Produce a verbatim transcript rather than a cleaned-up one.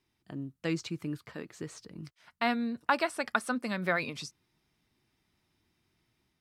and those two things coexisting? Um, I guess like something I'm very interested